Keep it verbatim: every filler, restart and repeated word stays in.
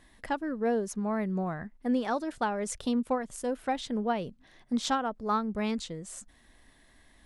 Cover rose more and more, and the elderflowers came forth so fresh and white, and shot up long branches.